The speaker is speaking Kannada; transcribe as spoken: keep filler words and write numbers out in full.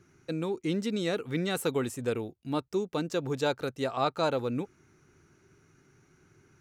ಯನ್ನು ಇಂಜಿನಿಯರ್ ವಿನ್ಯಾಸಗೊಳಿಸಿದರು ಮತ್ತು ಪಂಚಭುಜಾಕೃತಿಯ ಆಕಾರವನ್ನು